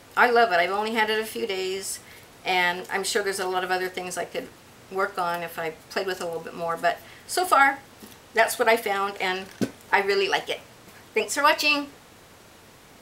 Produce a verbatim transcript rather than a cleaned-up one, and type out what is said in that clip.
I love it. I've only had it a few days, and I'm sure there's a lot of other things I could work on if I played with it a little bit more. But so far, that's what I found, and I really like it. Thanks for watching.